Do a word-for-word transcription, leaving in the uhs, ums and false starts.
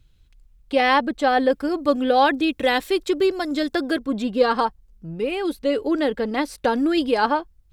Cab चालक बैंगलोर दी traffic च बी मंजल तगर पुज्जी गेआ हा। में उसदे हुनर कन्नै सटन्न होई गेआ हा!